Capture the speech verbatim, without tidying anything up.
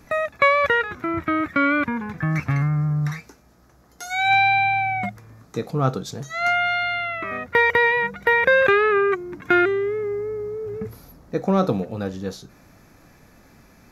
でこの後ですね。でこの後も同じです。